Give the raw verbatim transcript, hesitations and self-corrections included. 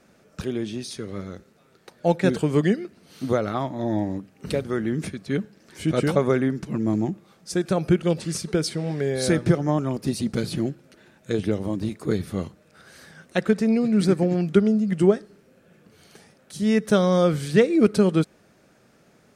trilogie sur... Euh, en quatre le, volumes. Voilà, en quatre volumes futurs. Futur. Pas trois volumes pour le moment. C'est un peu de l'anticipation, mais... C'est euh... purement de l'anticipation, et je le revendique haut et fort. À côté de nous, nous avons Dominique Douet, qui est un vieil auteur de...